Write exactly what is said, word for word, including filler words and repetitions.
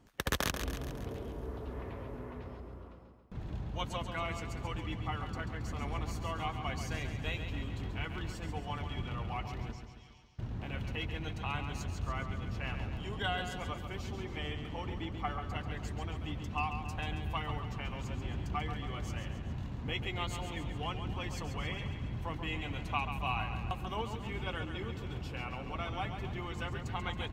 What's up, guys? It's Cody V Pyrotechnics, and I want to start off by saying thank you to every single one of you that are watching this and have taken the time to subscribe to the channel. You guys have officially made Cody V Pyrotechnics one of the top ten firework channels in the entire U S A, making us only one place away from being in the top five. Now, for those of you that are new to the channel, what I like to do is every time I get